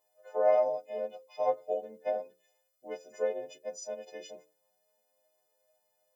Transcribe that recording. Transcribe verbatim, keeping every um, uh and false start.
Corral and hog holding pens with drainage and sanitation.